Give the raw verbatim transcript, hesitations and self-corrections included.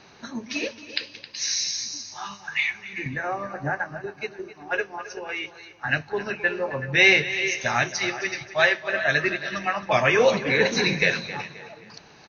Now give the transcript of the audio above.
നോക്കി ഞാൻ ആലോചിക്ക് നാല് മാസമായി അനക്കൊന്നും ഇല്ലല്ലോ റബ്ബേ, സ്കാൻ ചെയ്യുമ്പോ ചിപ്പായെ പോലെ തലതിരിച്ചൊന്നും വേണം പറയോ പേടിച്ചിരിക്കാൻ.